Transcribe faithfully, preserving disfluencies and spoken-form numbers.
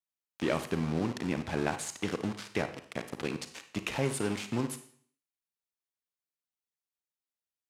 die auf dem Mond in ihrem Palast ihre Unsterblichkeit verbringt. Die Kaiserin schmunzelt